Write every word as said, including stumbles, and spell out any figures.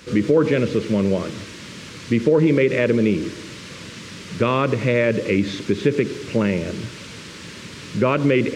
before Genesis one one, before he made Adam and Eve, God had a specific plan. God made